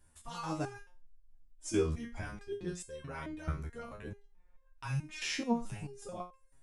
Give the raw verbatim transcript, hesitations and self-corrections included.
Father, Sylvie panted as they ran down the garden. I'm sure things are